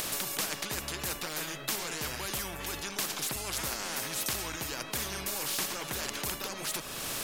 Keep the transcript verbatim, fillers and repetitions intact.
Тупая клетка — это аллегория. В бою в одиночку сложно, не спорю я. Ты не можешь управлять, потому что